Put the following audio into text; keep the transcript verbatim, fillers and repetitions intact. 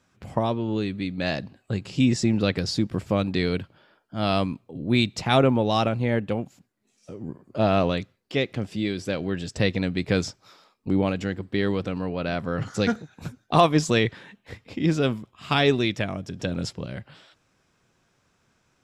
probably be Med. Like, he seems like a super fun dude. Um, we tout him a lot on here. Don't uh, like get confused that we're just taking him because we want to drink a beer with him or whatever. It's like, obviously, he's a highly talented tennis player.